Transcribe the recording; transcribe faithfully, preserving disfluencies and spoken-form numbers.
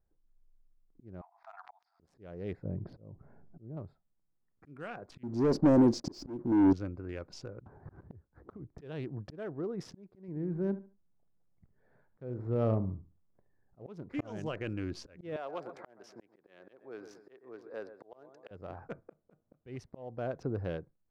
you know, the C I A thing. So who knows? Congrats! You just managed to sneak news into the episode. Did I? Did I really sneak any news in? Because um, I wasn't. Feels trying, like a news segment. Yeah, I wasn't trying to sneak it in. It was. It was as blunt as a baseball bat to the head.